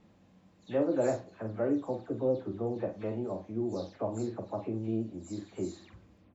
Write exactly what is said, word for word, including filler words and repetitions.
Nevertheless, I'm very comfortable to know that many of you were strongly supporting me in this case.